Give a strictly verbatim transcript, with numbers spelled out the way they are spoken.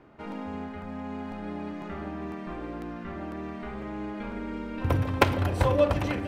And so what did you think?